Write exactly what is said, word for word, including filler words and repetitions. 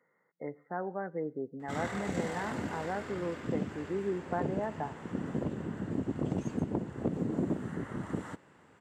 Ezaugarririk nabarmenena adar luze zuribil parea da.